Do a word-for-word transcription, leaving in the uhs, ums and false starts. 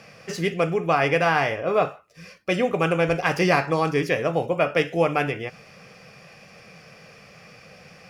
ชีวิตมันวุ่นวายก็ได้แล้วแบบไปยุ่งกับมันทำไมมันอาจจะอยากนอนเฉยๆแล้วผมก็แบบไปกวนมันอย่างเงี้ย